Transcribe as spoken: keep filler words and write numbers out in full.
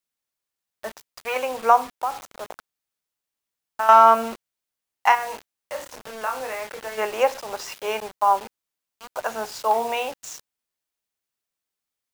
het tweelingvlampad. Um, en het is belangrijk dat je leert onderscheiden van wat is een soulmate